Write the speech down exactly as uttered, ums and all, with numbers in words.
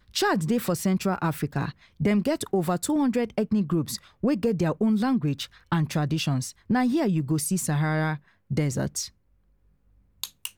Chad dey for Central Africa. Dem get over two hundred ethnic groups wey get their own language and traditions. Na here you go see Sahara Desert.